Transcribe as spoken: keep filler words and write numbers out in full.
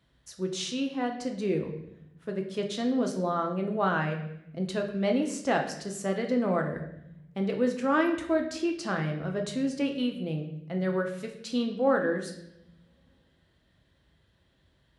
which she had to do, for the kitchen was long and wide, and took many steps to set it in order, and it was drawing toward tea time of a Tuesday evening, and there were fifteen boarders